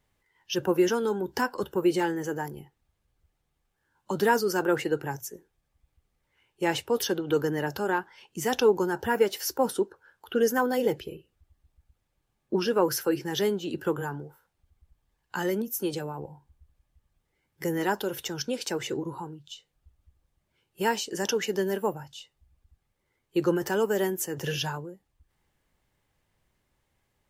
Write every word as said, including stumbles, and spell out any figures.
że powierzono mu tak odpowiedzialne zadanie. Od razu zabrał się do pracy. Jaś podszedł do generatora i zaczął go naprawiać w sposób, który znał najlepiej. Używał swoich narzędzi i programów, ale nic nie działało. Generator wciąż nie chciał się uruchomić. Jaś zaczął się denerwować. Jego metalowe ręce drżały.